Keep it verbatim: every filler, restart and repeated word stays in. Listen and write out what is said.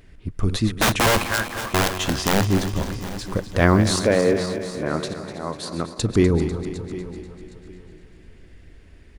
He put his drink pouches in his pocket, crept downstairs, mounted the house not to be ordered.